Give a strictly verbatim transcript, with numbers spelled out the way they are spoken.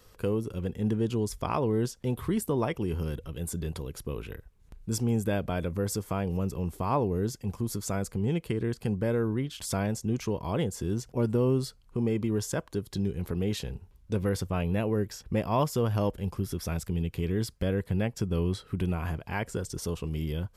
codes of an individual's followers increase the likelihood of incidental exposure. This means that by diversifying one's own followers, inclusive science communicators can better reach science-neutral audiences or those who may be receptive to new information. Diversifying networks may also help inclusive science communicators better connect to those who do not have access to social media